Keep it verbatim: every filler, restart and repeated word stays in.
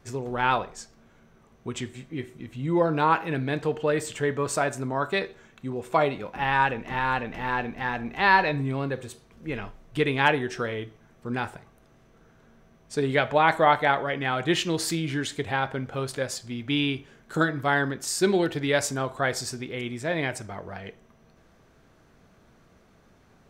these little rallies, which if, if, if you are not in a mental place to trade both sides of the market, you will fight it. You'll add and add and add and add and add, and then you'll end up just, you know, getting out of your trade for nothing. So you got BlackRock out right now. Additional seizures could happen post S V B. Current environment similar to the S and L crisis of the eighties. I think that's about right.